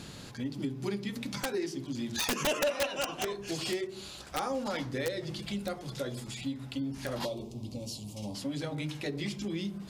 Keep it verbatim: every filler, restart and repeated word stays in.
Cliente mesmo, por incrível que pareça, inclusive. porque, porque há uma ideia de que quem está por trás do Fuxico, quem trabalha publicando essas informações, é alguém que quer destruir